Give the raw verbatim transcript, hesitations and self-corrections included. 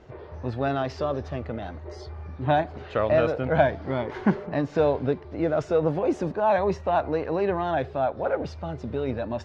was when I saw the Ten Commandments. Right? Charlton Heston. Right, right. And so the you know, so the voice of God, I always thought later on, I thought, what a responsibility that must